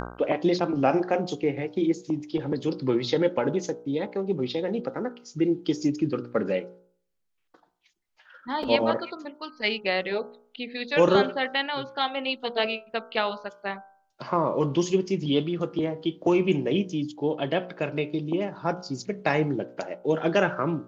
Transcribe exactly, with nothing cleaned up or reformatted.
तो एटलीस्ट हम लर्न कर चुके हैं कि इस चीज की हमें जरूरत भविष्य में पड़ भी सकती है, क्योंकि भविष्य का नहीं पता ना किस दिन किस चीज की जरूरत पड़ जाएगी। हाँ, ये बात और तो तुम बिल्कुल सही कह रहे हो कि फ्यूचर और जो अनसर्टेन है उसका हमें नहीं पता कि कब क्या हो सकता है। हाँ, और दूसरी चीज ये भी होती है कि कोई भी नई चीज को अडेप्ट करने के लिए हर चीज में टाइम लगता है, और अगर हम